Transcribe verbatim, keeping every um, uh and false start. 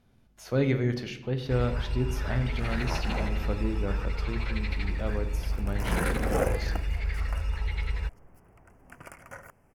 Zwei gewählte Sprecher, stets ein Journalist und ein Verleger, vertreten die Arbeitsgemeinschaft im Haus.